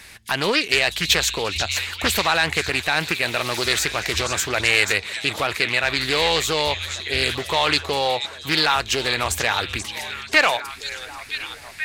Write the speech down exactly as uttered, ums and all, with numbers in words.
a noi e a chi ci ascolta. Questo vale anche per i tanti che andranno a godersi qualche giorno sulla neve, in qualche meraviglioso e bucolico villaggio delle nostre Alpi. Però